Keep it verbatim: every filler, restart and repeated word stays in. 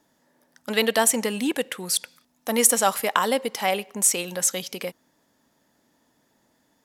Und wenn du das in der Liebe tust, dann ist das auch für alle beteiligten Seelen das Richtige.